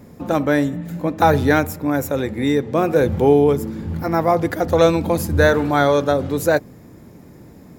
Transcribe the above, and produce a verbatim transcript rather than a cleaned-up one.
Também contagiantes com essa alegria, bandas boas. Carnaval de Catolé eu não considero o maior da, dos